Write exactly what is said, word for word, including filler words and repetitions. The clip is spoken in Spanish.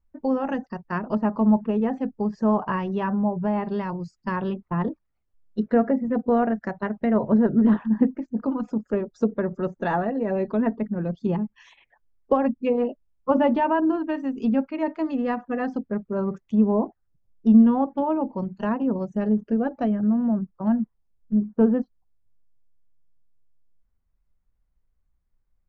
pudo rescatar, o sea, como que ella se puso ahí a moverle, a buscarle y tal, y creo que sí se pudo rescatar, pero, o sea, la verdad es que estoy como súper, súper frustrada el día de hoy con la tecnología, porque, o sea, ya van dos veces y yo quería que mi día fuera súper productivo y no todo lo contrario, o sea, le estoy batallando un montón. Entonces,